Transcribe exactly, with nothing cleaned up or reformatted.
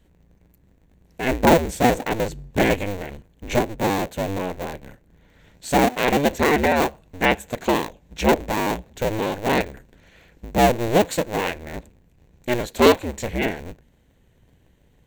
And Bolton says I was begging them, jump ball to Ahmad Wagner. So out of the timeout, that's the call. Jump ball to Ahmad Wagner. Bolton looks at Wagner and is talking to him.